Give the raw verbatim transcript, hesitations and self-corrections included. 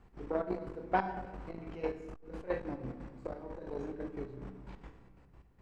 The body of the back indicates the Fresnel movement. So I hope that doesn't confuse you.